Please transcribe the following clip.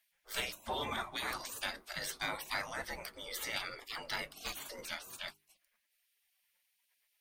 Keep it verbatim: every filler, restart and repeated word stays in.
The former will served as both a living museum and a place in justice.